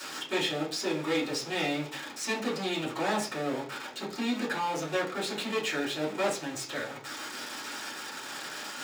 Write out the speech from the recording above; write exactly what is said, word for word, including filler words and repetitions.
bishops, in great dismay, sent the Dean of Glasgow to plead the cause of their persecuted church at Westminster.